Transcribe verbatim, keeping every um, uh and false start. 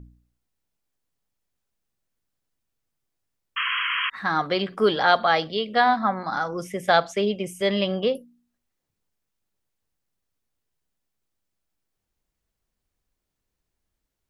हाँ बिल्कुल, आप आइएगा, हम उस हिसाब से ही डिसीजन लेंगे।